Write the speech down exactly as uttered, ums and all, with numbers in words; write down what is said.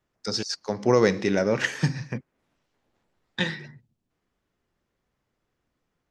Entonces, con puro ventilador.